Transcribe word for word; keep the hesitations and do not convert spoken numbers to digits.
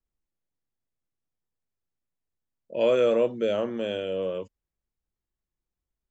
اه يا رب يا عم.